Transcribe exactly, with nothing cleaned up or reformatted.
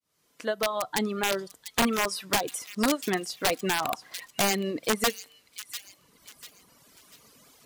global animal animals rights movement right now? And is it